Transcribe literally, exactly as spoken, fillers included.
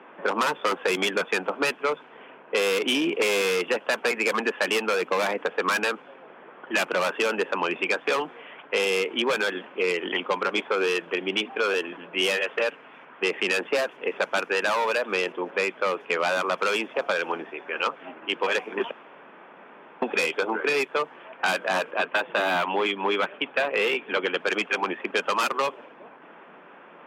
más, son seis mil doscientos metros, eh, y eh, ya está prácticamente saliendo de Cogás esta semana la aprobación de esa modificación, eh, y bueno, el, el, el compromiso de, del ministro del día de ayer de financiar esa parte de la obra mediante un crédito que va a dar la provincia para el municipio, ¿no? Y poder ejecutar un crédito, es un crédito a, a, a tasa muy muy bajita, eh, lo que le permite al municipio tomarlo